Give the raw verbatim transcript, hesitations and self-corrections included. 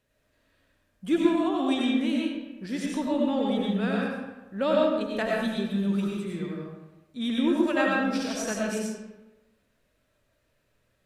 Du moment où il est né jusqu'au moment où il meurt, l'homme est avide de nourriture. Il ouvre la bouche à sa naissance.